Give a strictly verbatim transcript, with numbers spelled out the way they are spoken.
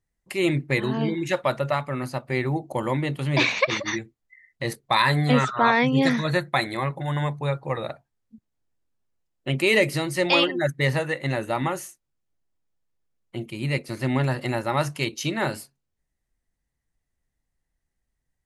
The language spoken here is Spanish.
Que en Perú come Ay, mucha patata, pero no está Perú, Colombia, entonces miré por Colombia. España, ah, pues este juego España. es español, ¿cómo no me pude acordar? ¿En qué dirección se mueven En, las piezas de- en las damas? ¿En qué dirección se mueven las, en las damas que chinas?